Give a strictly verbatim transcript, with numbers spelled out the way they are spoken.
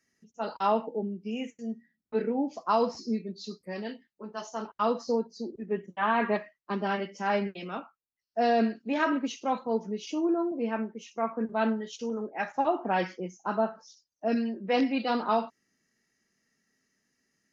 Fall auch, um diesen Beruf ausüben zu können und das dann auch so zu übertragen an deine Teilnehmer. Ähm, wir haben gesprochen über eine Schulung, wir haben gesprochen, wann eine Schulung erfolgreich ist, aber ähm, wenn wir dann auch